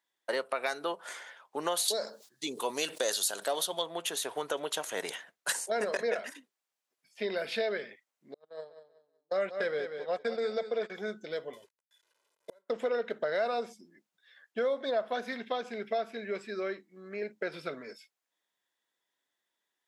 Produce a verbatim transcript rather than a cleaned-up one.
estaría pagando unos bueno, cinco mil pesos. Al cabo somos muchos y se junta mucha feria. Bueno, mira, sin la cheve, no, no, no, no cheve, no hacer la presentación de teléfono. ¿Cuánto fuera lo que pagaras? Yo, mira, fácil, fácil, fácil, yo sí doy mil pesos al mes.